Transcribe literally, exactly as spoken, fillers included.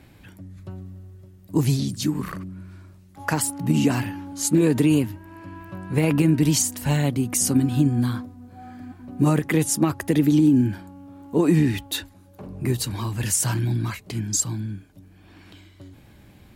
Och vidjor, kastbyar, snödrev, vägen bristfärdig som en hinna. Mörkrets makter vill in och ut. Gud som haver Salmon Martinsson.